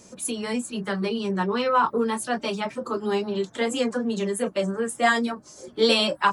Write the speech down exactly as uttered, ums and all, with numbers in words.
subsidio distrital de vivienda nueva, una estrategia que con nueve mil trescientos millones de pesos este año le